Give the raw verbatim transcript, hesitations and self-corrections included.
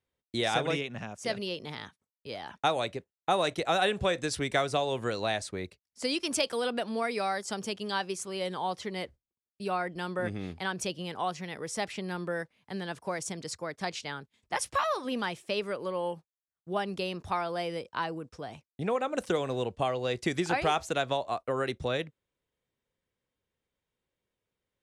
Yeah, seventy-eight I like, and a half. seventy-eight yeah. and a half. Yeah. I like it. I like it. I, I didn't play it this week. I was all over it last week. So you can take a little bit more yards. So I'm taking, obviously, an alternate yard number, mm-hmm. and I'm taking an alternate reception number, and then, of course, him to score a touchdown. That's probably my favorite little one-game parlay that I would play. You know what? I'm going to throw in a little parlay, too. These are, are props you? that I've all, uh, already played.